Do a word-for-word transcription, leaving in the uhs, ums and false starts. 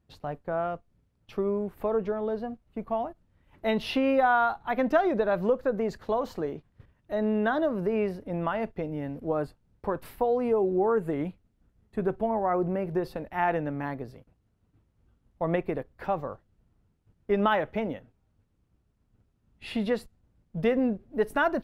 It's like uh, true photojournalism, if you call it. And she, uh, I can tell you that I've looked at these closely, and none of these, in my opinion, was portfolio worthy to the point where I would make this an ad in a magazine or make it a cover, in my opinion. She just didn't, it's not that